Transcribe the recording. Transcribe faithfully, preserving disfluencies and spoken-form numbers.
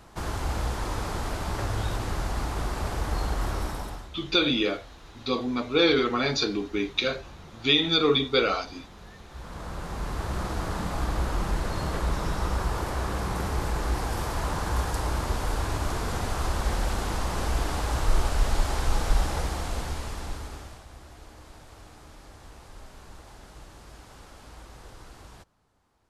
Tuttavia, dopo una breve permanenza a Lubecca, vennero liberati.